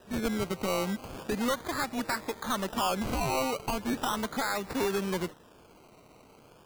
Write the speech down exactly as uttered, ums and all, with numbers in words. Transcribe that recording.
here in Liverpool. We'd love to have you back at Comic-Con. Oh, I'll be on the crowd here in Liverpool.